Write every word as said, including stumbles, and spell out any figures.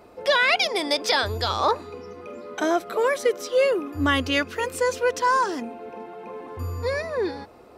garden in the jungle. Of course it's you, my dear Princess Rattan. Hmm.